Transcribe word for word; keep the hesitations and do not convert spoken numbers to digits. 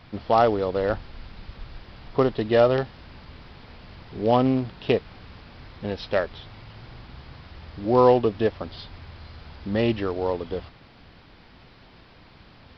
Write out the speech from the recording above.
and flywheel there, put it together, one kick, and it starts. World of difference. Major world of difference.